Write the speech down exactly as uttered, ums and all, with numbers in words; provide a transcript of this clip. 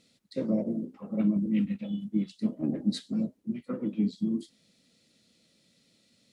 coba program ini dalam di setiap ada sekolah mereka berdiskusi